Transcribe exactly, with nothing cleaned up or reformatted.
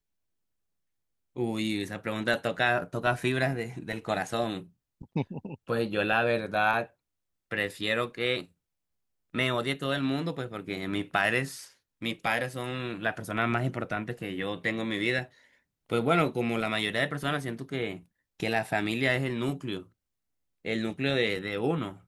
Uy, esa pregunta toca, toca fibras de- del corazón. Pues yo la verdad prefiero que me odie todo el mundo, pues porque mis padres, mis padres son las personas más importantes que yo tengo en mi vida. Pues bueno, como la mayoría de personas siento que, que la familia es el núcleo, el núcleo de, de uno.